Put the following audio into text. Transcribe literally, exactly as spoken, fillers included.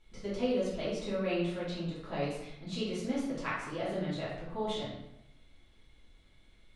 to the tailor's place to arrange for a change of clothes, and she dismissed the taxi as a measure of precaution.